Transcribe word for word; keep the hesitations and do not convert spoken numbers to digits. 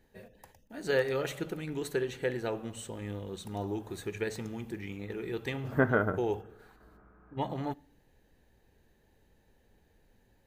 Mas é, eu acho que eu também gostaria de realizar alguns sonhos malucos se eu tivesse muito dinheiro. Eu tenho, pô, uma, uma-